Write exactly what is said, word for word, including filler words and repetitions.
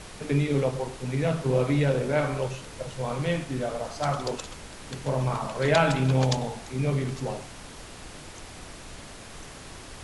he tenido la oportunidad todavía de verlos personalmente y de abrazarlos de forma real y no, y no virtual.